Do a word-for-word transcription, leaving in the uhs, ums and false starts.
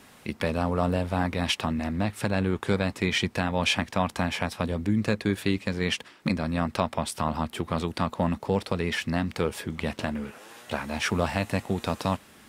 Itt például a levágást, a nem megfelelő követési távolságtartását vagy a büntetőfékezést mindannyian tapasztalhatjuk az utakon, kortól és nemtől függetlenül. Ráadásul a hetek óta tart